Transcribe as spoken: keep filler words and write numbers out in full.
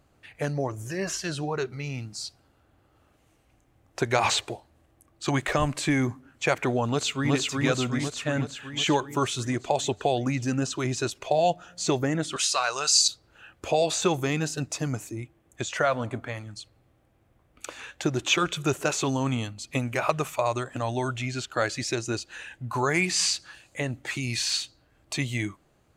and more. This is what it means to gospel. So we come to chapter one. Let's read let's it together. Read, These ten read, short read, verses. The Apostle Paul leads in this way. He says, Paul, Silvanus, or Silas, Paul, Silvanus, and Timothy, his traveling companions, to the church of the Thessalonians, in God the Father and our Lord Jesus Christ. He says this, grace and peace to you